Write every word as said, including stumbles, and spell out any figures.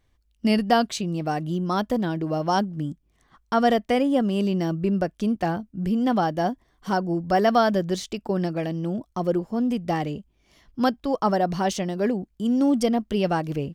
ನಿರ್ದಾಕ್ಷಿಣ್ಯವಾಗಿ ಮಾತನಾಡುವ ವಾಗ್ಮಿ, ಅವರ ತೆರೆಯ ಮೇಲಿನ ಬಿಂಬಕ್ಕಿಂತ ಭಿನ್ನವಾದ ಹಾಗೂ ಬಲವಾದ ದೃಷ್ಟಿಕೋನಗಳನ್ನು ಅವರು ಹೊಂದಿದ್ದಾರೆ ಮತ್ತು ಅವರ ಭಾಷಣಗಳು ಇನ್ನೂ ಜನಪ್ರಿಯವಾಗಿವೆ.